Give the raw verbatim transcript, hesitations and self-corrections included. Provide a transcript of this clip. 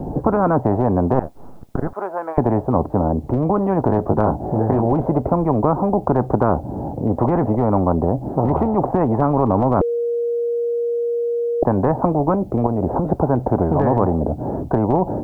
그래프를 하나 제시했는데 그래프를 설명해 드릴 수는 없지만 빈곤율 그래프다, 네. 오이시디 평균과 한국 그래프다, 이 두 개를 비교해 놓은 건데 아. 육십육 세 이상으로 넘어간 때인데 한국은 빈곤율이 삼십 퍼센트를 네. 넘어버립니다. 그리고